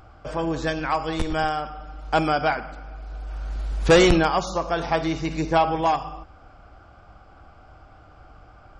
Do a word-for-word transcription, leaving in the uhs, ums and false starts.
فوزا عظيما. أما بعد، فإن أصدق الحديث كتاب الله،